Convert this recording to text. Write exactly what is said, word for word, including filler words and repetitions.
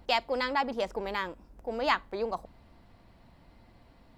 แก๊ปกูนั่งได้ บี ที เอส กูไม่นั่งกูไม่อยากไปยุ่งกับ